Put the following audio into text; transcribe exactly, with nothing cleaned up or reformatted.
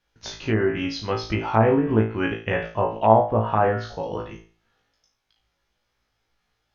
securities must be highly liquid and of all the highest quality.